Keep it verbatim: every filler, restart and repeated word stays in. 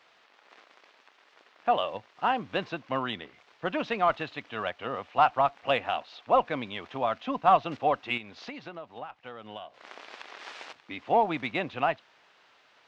Hello, I'm Vincent Marini, producing artistic director of Flat Rock Playhouse, welcoming you to our two thousand fourteen Season of Laughter and Love. Before we begin tonight's...